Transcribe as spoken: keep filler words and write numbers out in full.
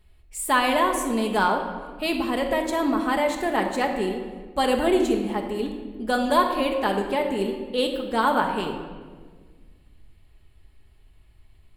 सायळा सुनेगाव हे भारताच्या महाराष्ट्र राज्यातील परभणी जिल्ह्यातील गंगाखेड तालुक्यातील एक गाव आहे.